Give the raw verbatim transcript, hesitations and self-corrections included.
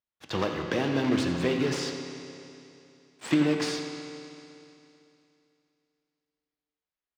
to let your band members in Vegas, Phoenix,